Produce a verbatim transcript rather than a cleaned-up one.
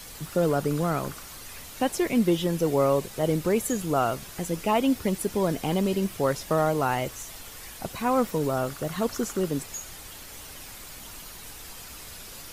for a loving world. Fetzer envisions a world that embraces love as a guiding principle and animating force for our lives, a powerful love that helps us live in